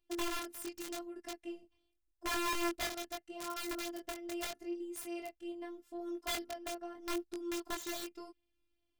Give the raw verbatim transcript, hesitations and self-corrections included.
ನಾಗ್ ಸಿಟಿನ ಹುಡ್ಕಕ್ಕೆ ಪರ್ವತಕ್ಕೆ ಆಳವಾದ ದಂಡಯಾತ್ರೆಯಲ್ಲಿ ಸೇರಕ್ಕೆ ನಂಗ್ ಫೋನ್ ಕಾಲ್ ಬಂದಾಗ ನಂಗ್ ತುಂಬಾ ಖುಷಿ ಆಯ್ತು.